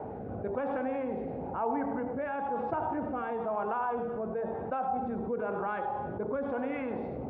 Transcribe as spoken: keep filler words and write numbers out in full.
The question is, are we prepared to sacrifice our lives for the, that which is good and right? The question is,